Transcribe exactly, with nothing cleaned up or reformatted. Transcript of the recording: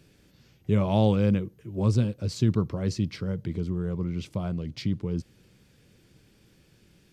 you know, all in, it, it wasn't a super pricey trip because we were able to just find like cheap ways.